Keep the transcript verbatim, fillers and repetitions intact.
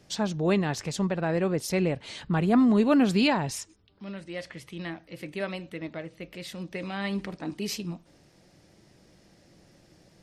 Cosas buenas, que es un verdadero bestseller. María, muy buenos días. Buenos días, Cristina. Efectivamente, me parece que es un tema importantísimo.